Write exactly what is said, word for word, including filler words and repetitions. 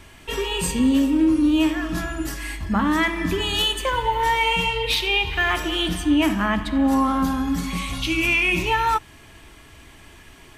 新娘满地蔷薇是她的嫁妆，只要